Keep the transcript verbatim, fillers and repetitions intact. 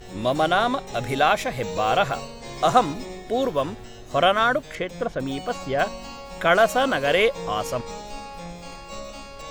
मम नाम अभिलाष हेब्बारः। अहं पूर्वं होरनाडुक्षेत्रसमीपस्य कळसनगरे आसम्।